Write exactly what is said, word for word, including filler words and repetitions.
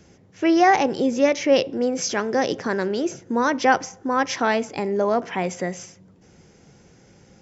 Freer and easier trade means stronger economies, more jobs, more choice and lower prices.